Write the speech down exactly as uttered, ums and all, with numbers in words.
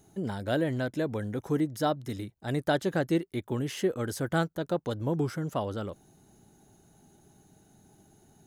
नागालँडांतल्या बंडखोरीक जाप दिली आनी ताचेखातीर एकुणीसशें अडसठांत ताका पद्मभूषण फावो जालो.